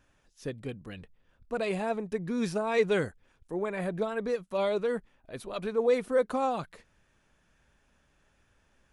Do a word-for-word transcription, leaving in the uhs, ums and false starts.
said Gudbrand. "But I haven't a goose either, for when I had gone a bit farther, I swapped it away for a cock."